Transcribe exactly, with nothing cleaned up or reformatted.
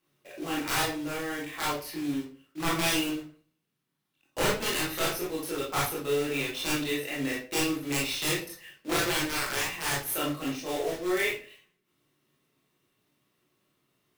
when I learned how to remain open and flexible to the possibility of changes and that things may shift, whether or not I had some control over it,